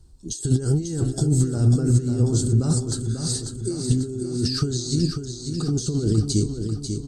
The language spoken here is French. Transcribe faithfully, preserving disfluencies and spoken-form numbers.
Ce dernier approuve la malveillance de Bart et le choisit comme son héritier.